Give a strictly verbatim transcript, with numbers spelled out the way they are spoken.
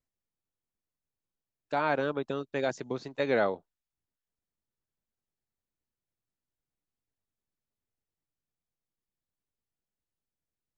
Caramba, então pegasse bolsa integral.